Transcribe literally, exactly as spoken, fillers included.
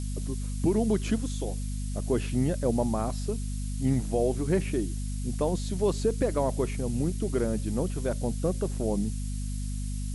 Por um motivo só. A coxinha é uma massa e envolve o recheio. Então, se você pegar uma coxinha muito grande e não tiver com tanta fome